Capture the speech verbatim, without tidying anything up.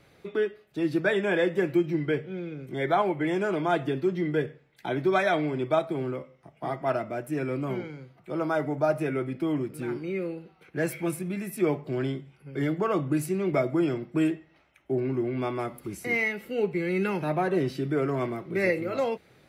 pé ṣe ṣe bẹ́yìn náà rẹ̀ jẹ́ tó jù ń bẹ̀ ẹ̀ bá àwọn obìnrin náà máa jẹ́ tó jù ń bẹ̀ àbí tó bá yà wọn ò ní bá tòun lọ wàá padà bá tiẹ̀ lọ náà tọ́lọ́ máa kó bá tiẹ̀ lọ bí tó rò tí o responsibility ọkùnrin èèyàn gbọ́dọ̀ gbé sínú ìgbàgbọ́ èèyàn pé òun lòun máa máa pèsè fún obìnrin náà tá a bá dẹ̀ ń ṣe bẹ́ẹ̀ ọlọ́run á máa pèsè bẹ́ẹ̀ ni ọlọ́run